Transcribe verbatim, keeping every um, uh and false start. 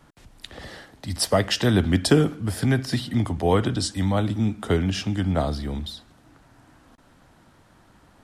Die Zweigstelle Mitte befindet sich im Gebäude des ehemaligen Kölnischen Gymnasiums.